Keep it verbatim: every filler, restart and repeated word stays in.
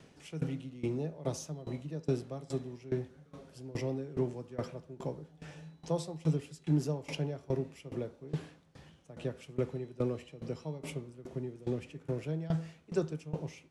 przedwigilijny oraz sama Wigilia to jest bardzo duży, wzmożony ruch w oddziałach ratunkowych. To są przede wszystkim zaostrzenia chorób przewlekłych, takie jak przewlekłe niewydolności oddechowe, przewlekłe niewydolności krążenia i dotyczą